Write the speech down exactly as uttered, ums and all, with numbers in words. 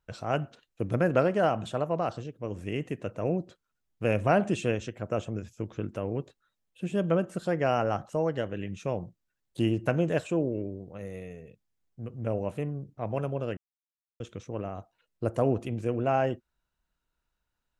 אחד, ובאמת ברגע, בשלב הבא, אחרי שכבר זיהיתי את הטעות, והבנתי ש, שקרתה שם איזה סוג של טעות, אני חושב שבאמת צריך רגע לעצור רגע ולנשום, כי תמיד איכשהו אה, מעורבים המון המון רגע שקשור לטעות, אם זה אולי